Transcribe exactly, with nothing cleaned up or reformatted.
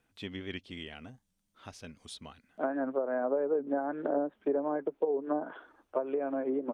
വിവരിക്കുകയാണ് ഹസൻ ഉസ്മാൻ. ഞാൻ പറയാം, അതായത് ഞാൻ സ്ഥിരമായിട്ട് പോകുന്ന പള്ളിയാണ് ഈ